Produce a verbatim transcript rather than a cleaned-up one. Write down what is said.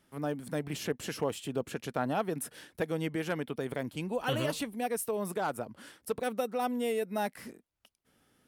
w, naj, w najbliższej przyszłości do przeczytania, więc tego nie bierzemy tutaj w rankingu, ale mhm. ja się w miarę z tobą zgadzam. Co prawda dla mnie jednak